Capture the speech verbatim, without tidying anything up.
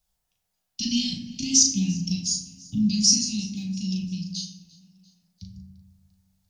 Tenia tres plantes, amb accés a la planta del mig.